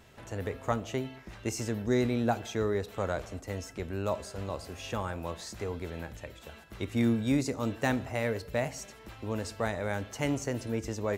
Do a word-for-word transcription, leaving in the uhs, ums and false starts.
and a bit crunchy. This is a really luxurious product and tends to give lots and lots of shine while still giving that texture. If you use it on damp hair, it's best. You want to spray it around ten centimetres away